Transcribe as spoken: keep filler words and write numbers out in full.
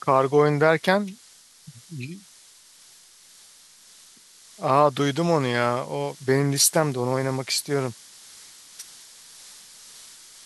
Kargo oyun derken, aa, duydum onu ya. O benim listemde, onu oynamak istiyorum.